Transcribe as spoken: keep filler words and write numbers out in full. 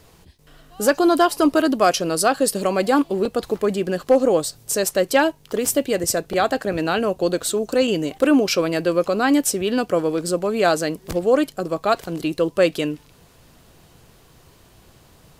Законодавством передбачено захист громадян у випадку подібних погроз. Це стаття триста п'ятдесят п'ята Кримінального кодексу України «Примушування до виконання цивільно-правових зобов'язань», говорить адвокат Андрій Толпекін.